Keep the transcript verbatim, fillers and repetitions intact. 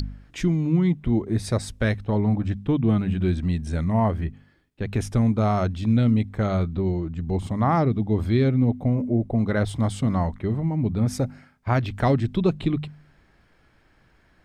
Tinha muito esse aspecto ao longo de todo o ano de dois mil e dezenove, que é a questão da dinâmica do, de Bolsonaro, do governo com o Congresso Nacional, que houve uma mudança radical de tudo aquilo que